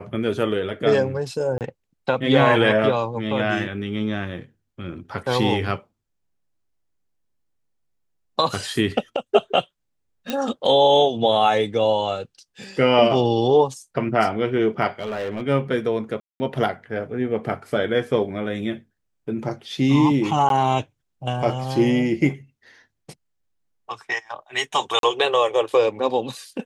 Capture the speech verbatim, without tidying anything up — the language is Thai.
งั้นเดี๋ยวเฉลยละกันยังไม่ใช่ครับยอง่ายๆเลยครับมครับยอมครับข้อนี้ง่ายๆอันนี้ง่ายๆเออผักชีครับผมครับอ๋อ ผักชี โอ้ my god ก็โอ้โหคำถามก็คือผักอะไรมันก็ไปโดนกับว่าผลักครับที่ว่าผักใส่ได้ส่งอะไรเงี้ยเป็นผักชีอ๋อผักอ่ผักชี าโอเคครับอันนี้ตกนรกแน่นอนคอนเฟิร์มครับผม